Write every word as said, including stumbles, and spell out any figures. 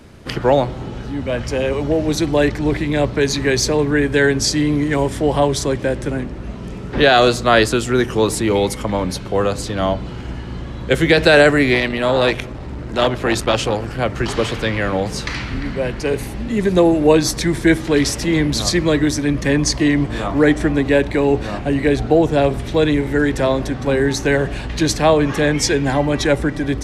Keep rolling. You bet. Uh, what was it like looking up as you guys celebrated there and seeing, you know, a full house like that tonight? Yeah, it was nice. It was really cool to see Olds come out and support us, you know. If we get that every game, you know, like, that'll be pretty special. We have a pretty special thing here in Olds. You bet. Uh, even though it was two fifth-place teams, yeah. It seemed like it was an intense game yeah. right from the get-go. Yeah. Uh, you guys both have plenty of very talented players there. Just how intense and how much effort did it